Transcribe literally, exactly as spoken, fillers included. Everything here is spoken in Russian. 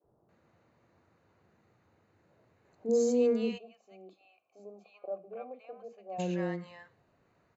синие языки стим проблемы содержания